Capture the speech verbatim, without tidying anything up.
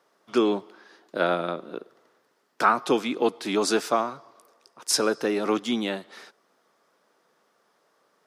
uh, tátovi od Josefa a celé té rodině.